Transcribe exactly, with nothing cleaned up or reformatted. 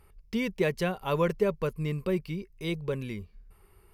ती त्याच्या आवडत्या पत्नींपैकी एक बनली.